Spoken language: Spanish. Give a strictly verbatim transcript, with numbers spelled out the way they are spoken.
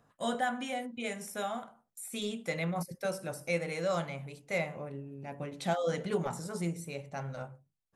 O también pienso, sí, tenemos estos, los edredones, ¿viste? O el acolchado de plumas, eso sí sigue estando.